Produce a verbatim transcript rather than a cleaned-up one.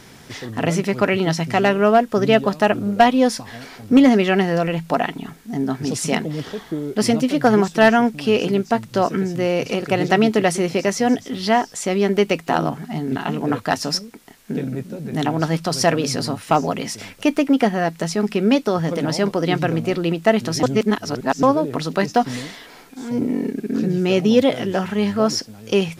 Arrecifes coralinos a escala global podría costar varios miles de millones de dólares por año en dos mil cien. Los científicos demostraron que el impacto del calentamiento y la acidificación ya se habían detectado en algunos casos, en algunos de estos servicios o favores. ¿Qué técnicas de adaptación, qué métodos de atenuación podrían permitir limitar estos efectos? Todo, por supuesto, medir los riesgos